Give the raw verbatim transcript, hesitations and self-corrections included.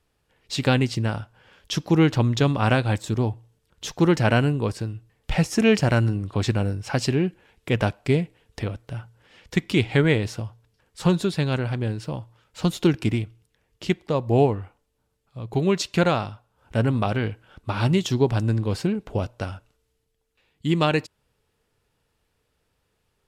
시간이 지나 축구를 점점 알아갈수록 축구를 잘하는 것은 패스를 잘하는 것이라는 사실을 깨닫게 되었다. 특히 해외에서 선수 생활을 하면서 선수들끼리 keep the ball, 공을 지켜라 라는 말을 많이 주고받는 것을 보았다. 이 말의